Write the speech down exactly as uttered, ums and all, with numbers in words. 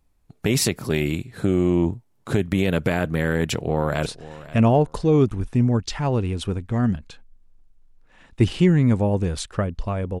basically who could be in a bad marriage or at... And all clothed with immortality as with a garment. The hearing of all this, cried Pliable,